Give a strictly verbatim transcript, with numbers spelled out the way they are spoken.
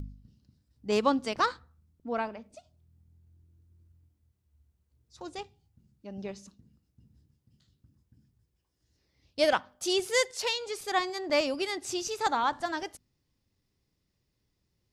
네 번째가 뭐라 그랬지? 소재 연결성. 얘들아, this changes라 했는데 여기는 지시사 나왔잖아, 그치?